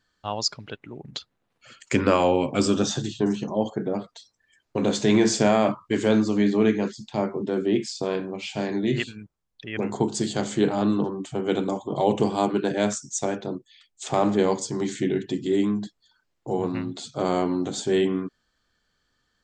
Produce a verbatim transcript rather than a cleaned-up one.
Haus komplett lohnt. Genau, also das hätte ich nämlich auch gedacht. Und das Ding ist ja, wir werden sowieso den ganzen Tag unterwegs sein, wahrscheinlich. Eben, Man eben. guckt sich ja viel an und wenn wir dann auch ein Auto haben in der ersten Zeit, dann fahren wir auch ziemlich viel durch die Gegend. Mhm. Und ähm, deswegen